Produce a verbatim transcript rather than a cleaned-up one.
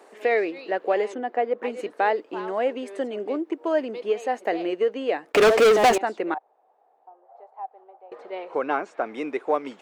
Ferry, la cual es una calle principal y no he visto ningún tipo de limpieza hasta el mediodía. Creo que es bastante mal. Jonás también dejó a millones